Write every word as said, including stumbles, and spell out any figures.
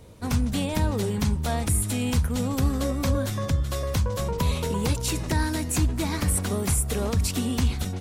Белым по стеклу я читала тебя сквозь строчки.